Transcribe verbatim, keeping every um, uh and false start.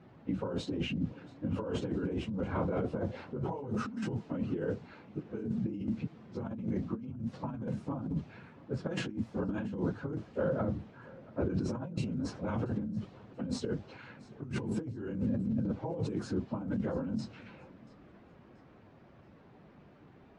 deforestation and forest degradation would have that effect. But probably a crucial point here, the, the people designing the Green Climate Fund, especially for Angela Lakota, or, uh, the design team, the South African minister, a crucial figure in, in, in the politics of climate governance,